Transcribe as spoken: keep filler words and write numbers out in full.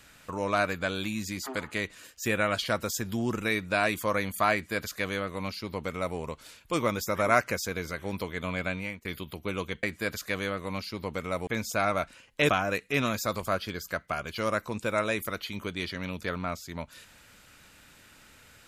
ruolare dall'ISIS perché si era lasciata sedurre dai foreign fighters che aveva conosciuto per lavoro. Poi quando è stata a Raqqa si è resa conto che non era niente di tutto quello che fighters che aveva conosciuto per lavoro pensava e fare, e non è stato facile scappare. Ce lo racconterà lei fra cinque dieci minuti al massimo.